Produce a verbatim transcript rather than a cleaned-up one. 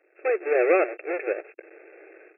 Quite the ironic interest.